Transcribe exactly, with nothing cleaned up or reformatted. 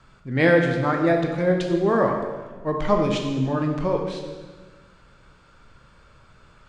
The marriage was not yet declared to the world or published in the Morning Post.